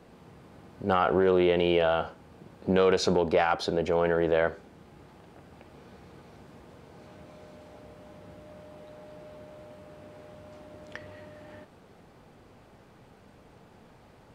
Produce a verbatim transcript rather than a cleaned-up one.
Not really any uh, noticeable gaps in the joinery there.